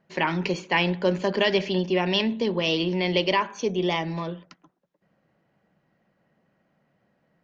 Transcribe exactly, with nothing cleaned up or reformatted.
Frankenstein consacrò definitivamente Whale nelle grazie di Laemmle.